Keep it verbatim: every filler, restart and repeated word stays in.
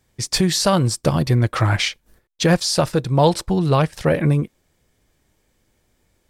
His two sons died in the crash. Jeff suffered multiple life-threatening